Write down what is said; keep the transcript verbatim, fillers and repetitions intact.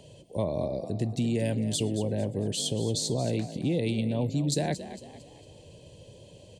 uh, the D Ms or whatever. So it's like, yeah, you know, he was act.